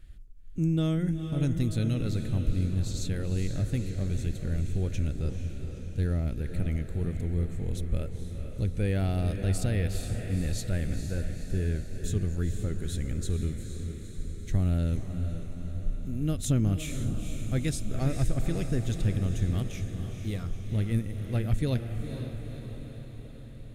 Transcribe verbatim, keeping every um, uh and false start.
No, I don't think so. Not as a company necessarily. I think obviously it's very unfortunate that they're uh, they're cutting a quarter of the workforce, but like they are, they say it in their statement that they're sort of refocusing and sort of trying to not so much. I guess I I, th- I feel like they've just taken on too much. Yeah. Like in like I feel like.